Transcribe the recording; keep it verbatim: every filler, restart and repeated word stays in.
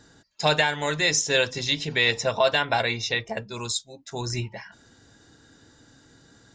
تا در مورد استراتژی که به اعتقادم برای شرکت درست بود توضیح دهم.